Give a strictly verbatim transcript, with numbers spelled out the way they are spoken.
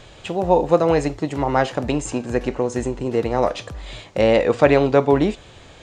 Tipo, vou, vou dar um exemplo de uma mágica bem simples aqui pra vocês entenderem a lógica. É, eu faria um double lift,